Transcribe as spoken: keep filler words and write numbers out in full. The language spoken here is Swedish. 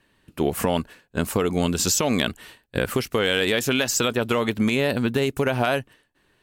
då från den föregående säsongen. Eh, först började jag är så ledsen att jag har dragit med dig på det här.